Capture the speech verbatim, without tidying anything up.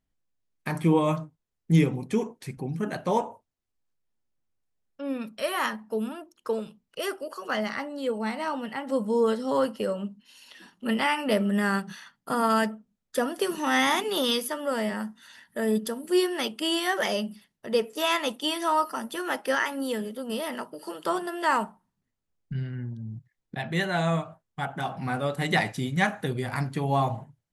Ăn chua nhiều một chút thì cũng rất là tốt. Ừ, ý là cũng cũng ý là cũng không phải là ăn nhiều quá đâu, mình ăn vừa vừa thôi, kiểu mình ăn để mình à, ờ, chống tiêu hóa nè, xong rồi à, rồi chống viêm này kia á bạn, đẹp da này kia thôi, còn chứ mà kêu ăn nhiều thì tôi nghĩ là nó cũng không tốt lắm đâu. Ừm, Bạn biết ờ, hoạt động mà tôi thấy giải trí nhất từ việc ăn chua không?